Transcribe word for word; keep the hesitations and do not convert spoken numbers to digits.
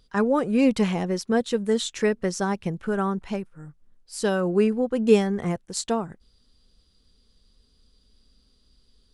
I want you to have as much of this trip as I can put on paper, so we will begin at the start.